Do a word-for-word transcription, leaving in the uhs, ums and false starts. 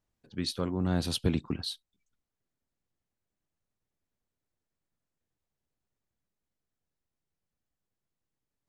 ¿Has visto alguna de esas películas?